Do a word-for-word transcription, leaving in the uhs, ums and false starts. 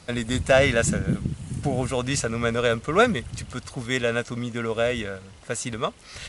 Les détails, là, ça, pour aujourd'hui, ça nous mènerait un peu loin, mais tu peux trouver l'anatomie de l'oreille euh, facilement.